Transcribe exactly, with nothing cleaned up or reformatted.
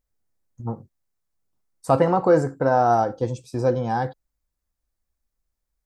Não. Só tem uma coisa pra, que a gente precisa alinhar,